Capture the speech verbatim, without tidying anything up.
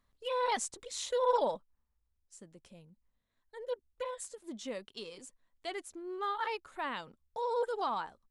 "Yes, to be sure," said the king. "And the best of the joke is that it's my crown all the while.